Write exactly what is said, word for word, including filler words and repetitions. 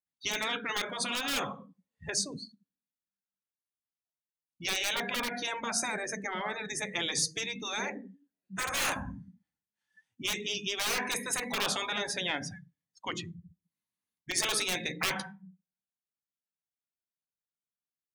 ¿Quién era el primer consolador? Jesús. Y ahí él aclara quién va a ser ese que va a venir. Dice, el Espíritu de verdad. Y, y, y vean que este es el corazón de la enseñanza. Escuchen. Dice lo siguiente. Aquí,